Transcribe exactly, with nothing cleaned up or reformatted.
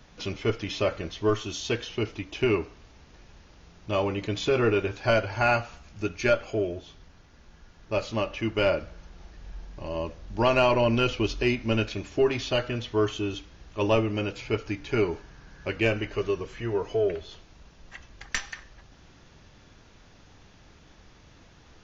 and fifty seconds versus six fifty-two. Now when you consider that it had half the jet holes, that's not too bad. Uh, run out on this was eight minutes and forty seconds versus eleven minutes fifty-two, again because of the fewer holes.